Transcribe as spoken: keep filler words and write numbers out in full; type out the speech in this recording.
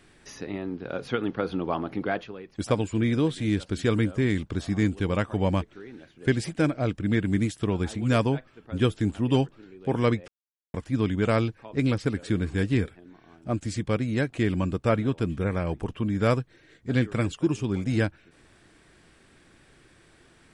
Estados Unidos y especialmente el presidente Barack Obama felicitan al primer ministro designado, Justin Trudeau, por la victoria del Partido Liberal en las elecciones de ayer. Anticiparía que el mandatario tendrá la oportunidad en el transcurso del día